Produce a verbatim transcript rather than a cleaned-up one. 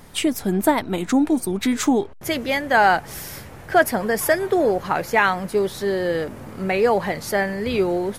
却存在美中不足之处。这边的课程的深度好像就是没有很深，例如